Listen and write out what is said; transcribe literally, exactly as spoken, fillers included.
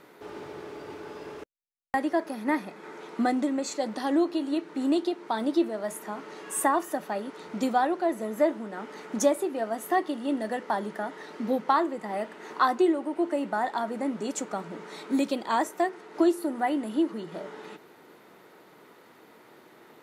दादी का कहना है मंदिर में श्रद्धालुओं के लिए पीने के पानी की व्यवस्था, साफ सफाई, दीवारों का जर्जर होना जैसी व्यवस्था के लिए नगर पालिका, भोपाल विधायक आदि लोगों को कई बार आवेदन दे चुका हूं, लेकिन आज तक कोई सुनवाई नहीं हुई है।